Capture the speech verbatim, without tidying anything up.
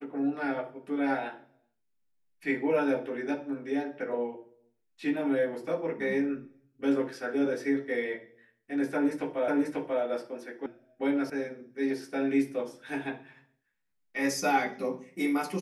como una futura figura de autoridad mundial, pero China me gustó porque él, ves lo que salió a decir que él está listo para, listo para las consecuencias buenas, eh, ellos están listos. Exacto. Y más tú